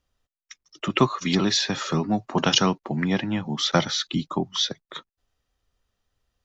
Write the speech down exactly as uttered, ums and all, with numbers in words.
V tuto chvíli se filmu podařil poměrně husarský kousek.